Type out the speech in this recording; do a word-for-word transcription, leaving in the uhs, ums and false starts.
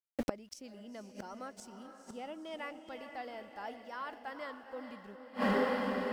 ಪರೀಕ್ಷೆಲಿ ನಮ್ ಕಾಮಾಕ್ಷಿ ಎರಡನೇ ರ್ಯಾಂಕ್ ಪಡಿತಾಳೆ ಅಂತ ಯಾರ್ ತಾನೇ ಅನ್ಕೊಂಡಿದ್ರು.